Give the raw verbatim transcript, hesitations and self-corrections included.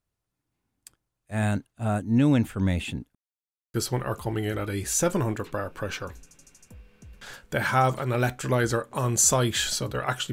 And uh, new information. This one are coming in at a seven hundred bar pressure. They have an electrolyzer on site, so they're actually